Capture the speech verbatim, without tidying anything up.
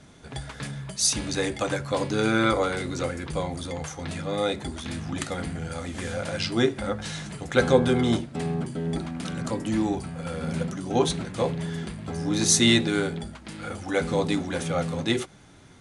Si vous n'avez pas d'accordeur, euh, que vous n'arrivez pas à vous en fournir un et que vous voulez quand même arriver à, à jouer, hein. Donc la corde de mi, la corde du haut, euh, la plus grosse, d'accord. Donc vous essayez de euh, vous l'accorder ou vous la faire accorder.